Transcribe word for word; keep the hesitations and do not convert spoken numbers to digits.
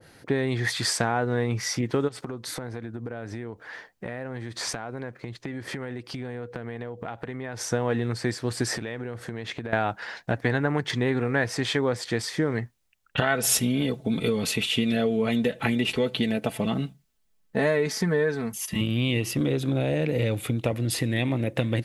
é injustiçado, né, em si, todas as produções ali do Brasil eram injustiçadas, né, porque a gente teve o filme ali que ganhou também, né, o- a premiação ali, não sei se você se lembra, é um filme acho que da, da Fernanda Montenegro, né, você chegou a assistir esse filme? Cara, sim, eu, com- eu assisti, né? O Ainda, Ainda Estou Aqui, né? Tá falando? É, esse mesmo. Sim, esse mesmo, né? É, o filme tava no cinema, né? Também